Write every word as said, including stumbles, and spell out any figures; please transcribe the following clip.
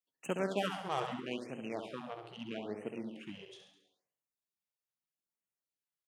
Trydydd Mari wneud hynny allan o'r gi newydd yr un pryd.